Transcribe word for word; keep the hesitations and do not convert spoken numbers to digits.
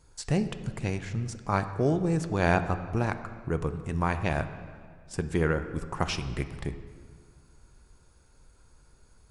State occasions I always wear a black ribbon in my hair, said Vera with crushing dignity.